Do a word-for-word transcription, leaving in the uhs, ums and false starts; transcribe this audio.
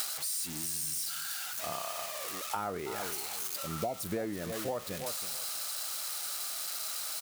synapses uh, area, and that's very important.